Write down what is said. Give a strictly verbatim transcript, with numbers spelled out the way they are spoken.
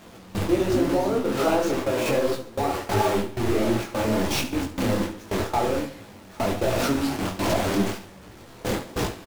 It is important to plan such what are you really trying to achieve and the current trajectory.